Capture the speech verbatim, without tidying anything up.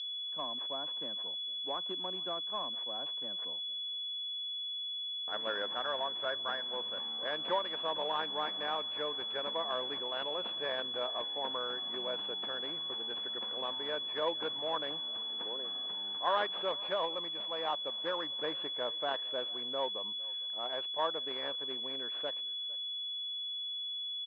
com slash cancel. rocketmoney.com slash cancel. I'm Larry O'Connor alongside Brian Wilson. And joining us on the line right now, Joe DeGenova, our legal analyst and uh, a former U S attorney for the District of Columbia. Joe, good morning. Good morning. All right, so Joe, let me just lay out the very basic uh, facts as we know them. Uh, as part of the Anthony Weiner sex